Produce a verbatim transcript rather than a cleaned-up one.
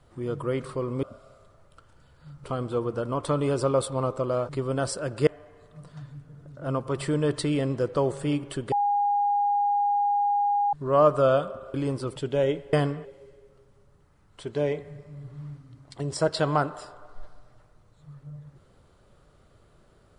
We are grateful times over that not only has Allah subhanahu wa ta'ala given us again an opportunity and the tawfiq to get, rather millions of today, again, today, in such a month,